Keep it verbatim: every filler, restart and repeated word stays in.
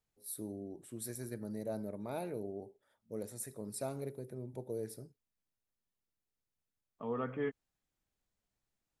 su, sus heces de manera normal o, o las hace con sangre? Cuéntame un poco de eso. Ahora que